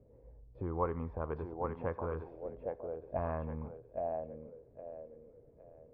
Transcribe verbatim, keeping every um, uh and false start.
to what it means to have a disciplined checklist, and